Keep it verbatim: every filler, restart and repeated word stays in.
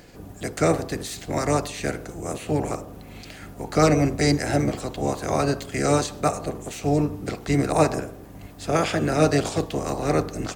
لكافة الاستثمارات الشركة وأصولها، وكان من بين أهم الخطوات إعادة قياس بعض الأصول بالقيمة العادلة. صحيح أن هذه الخطوة أظهرت